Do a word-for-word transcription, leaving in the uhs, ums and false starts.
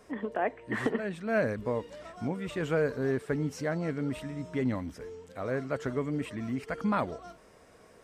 Tak? Źle, źle, bo mówi się, że Fenicjanie wymyślili pieniądze, ale dlaczego wymyślili ich tak mało?